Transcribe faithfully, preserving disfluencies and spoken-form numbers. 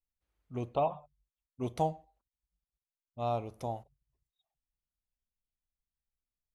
L'O T A? L'OTAN? Ah, l'OTAN.